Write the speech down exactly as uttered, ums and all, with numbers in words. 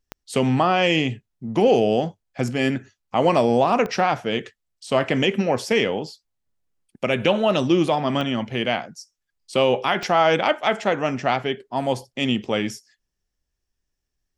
So my goal has been, I want a lot of traffic so I can make more sales, but I don't want to lose all my money on paid ads. So I tried, I've, I've tried run traffic almost any place.